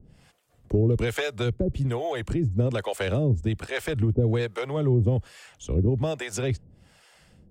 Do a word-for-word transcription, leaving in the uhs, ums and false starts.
Pour le préfet de Papineau et président de la conférence des préfets de l'Outaouais, Benoît Lauzon, ce regroupement des directions